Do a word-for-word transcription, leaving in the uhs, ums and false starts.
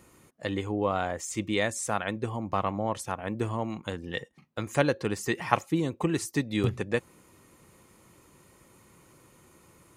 اللي هو سي بي اس صار عندهم، بارامور صار عندهم، انفلتوا حرفيا كل استوديو تتذكر